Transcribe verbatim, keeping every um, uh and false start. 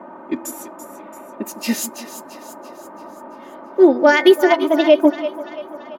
It's it's just just just just just. Oh, at least wala kita ni kay ko.